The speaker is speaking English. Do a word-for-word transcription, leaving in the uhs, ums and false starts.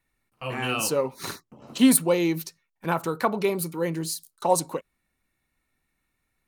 Oh, and no. so he's waived. And after a couple games with the Rangers, calls it quits.